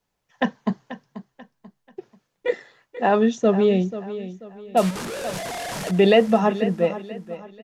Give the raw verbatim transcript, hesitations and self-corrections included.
لا مش طبيعي. طب بلاد بحرف الباء.